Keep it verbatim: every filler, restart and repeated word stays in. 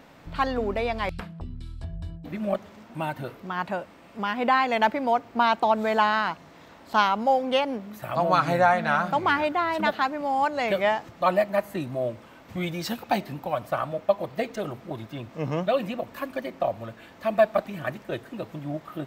ท่านรู้ได้ยังไงพี่มดมาเถอะมาเถอะมาให้ได้เลยนะพี่มดมาตอนเวลาสามโมงเย็นต้องมาให้ได้นะต้องมาให้ได้นะคะพี่มดเลยอย่างเงี้ยตอนแรกนัดสี่โมงอยู่ดีฉันก็ไปถึงก่อนสามโมงปรากฏได้เจอหลวงปู่จริงๆแล้วอย่างที่บอกท่านก็ได้ตอบหมดเลยทำไปปาฏิหาริย์ที่เกิดขึ้นกับคุณยูคือ